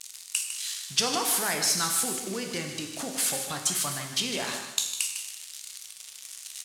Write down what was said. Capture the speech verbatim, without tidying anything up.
Jollof rice na food wey dem dey cook for party for Nigeria.